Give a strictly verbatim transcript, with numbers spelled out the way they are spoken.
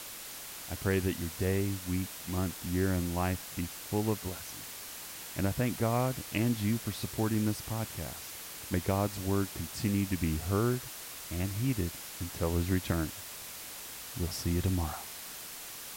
I pray that your day, week, month, year, and life be full of blessing. And I thank God and you for supporting this podcast. May God's word continue to be heard and heeded until his return. We'll see you tomorrow.